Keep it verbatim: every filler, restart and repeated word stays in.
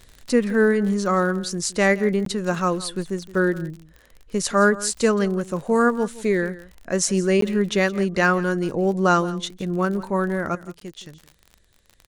lifted her in his arms and staggered into the house with his burden, his heart stilling with a horrible fear as he laid her gently down on the old lounge in one corner of the kitchen.